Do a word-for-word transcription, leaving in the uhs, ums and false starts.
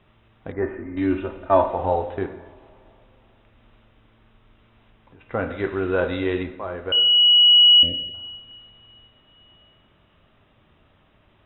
I guess you use alcohol too. Just trying to get rid of that E eighty-five.